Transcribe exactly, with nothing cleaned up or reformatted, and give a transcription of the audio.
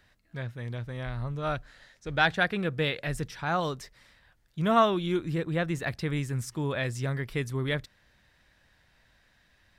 Definitely, definitely, yeah. Alhamdulillah. So backtracking a bit, as a child, you know how you we have these activities in school as younger kids where we have to